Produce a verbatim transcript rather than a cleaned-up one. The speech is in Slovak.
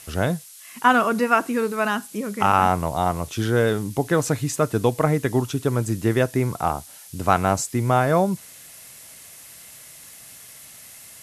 že? Áno, od deviateho do dvanásteho Áno, áno. Čiže pokiaľ sa chystáte do Prahy, tak určite medzi deviatym a dvanástym májom.